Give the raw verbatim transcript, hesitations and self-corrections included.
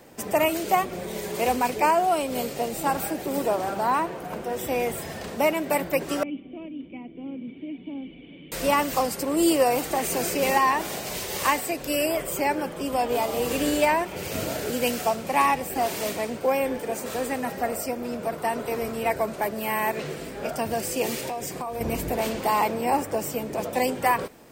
treinta, pero marcado en el pensar futuro, ¿verdad? Entonces, ver en perspectiva histórica todos los hechos que han construido esta sociedad hace que sea motivo de alegría y de encontrarse, de reencuentros. Entonces nos pareció muy importante venir a acompañar estos doscientos jóvenes treinta años, doscientos treinta